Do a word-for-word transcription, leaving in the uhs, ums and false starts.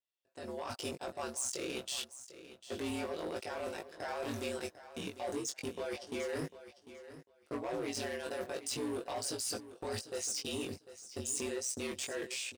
then walking up on stage and being able to look out on that crowd and being like, all these people are here for one reason or another, but to also support this team and see this new church